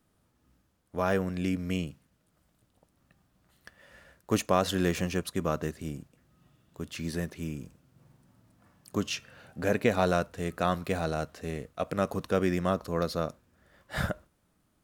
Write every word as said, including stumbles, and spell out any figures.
Y only می. کچھ پاس relation ships کی باتیں تھی, کچھ چیزیں تھی, کچھ گھر کے حالات تھے, کام کے حالات تھے, اپنا خود کا بھی دماغ تھوڑا سا